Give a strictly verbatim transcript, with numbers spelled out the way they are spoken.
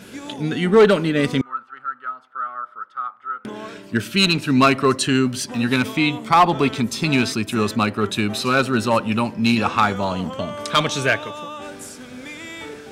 You really don't need anything more than three hundred gallons per hour for a top drip. You're feeding through micro tubes, and you're going to feed probably continuously through those micro tubes, so as a result, you don't need a high volume pump. How much does that go for?